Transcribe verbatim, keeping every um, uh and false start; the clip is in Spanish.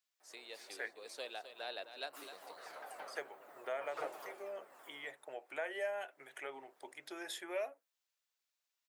Sí, ya sí, sí. Eso es la, da el Atlántico entonces. Sí, pues, da el Atlántico y es como playa mezclado con un poquito de ciudad.